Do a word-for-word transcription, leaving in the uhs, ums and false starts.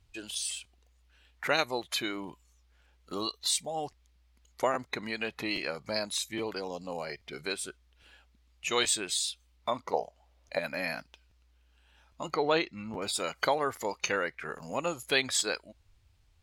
traveled to the small farm community of Mansfield, Illinois, to visit Joyce's uncle and aunt. Uncle Leighton was a colorful character, and one of the things that